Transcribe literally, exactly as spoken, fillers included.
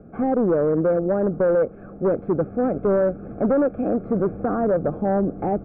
patio, and then one bullet went to the front door, and then it came to the side of the home at